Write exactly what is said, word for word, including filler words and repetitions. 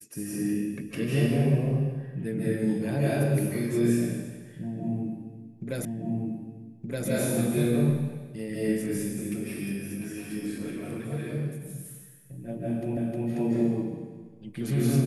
este pequeño de mi gato que pues un brazo, brazo entero, eh, pues siento que es necesario superar por ello. En algún punto, incluso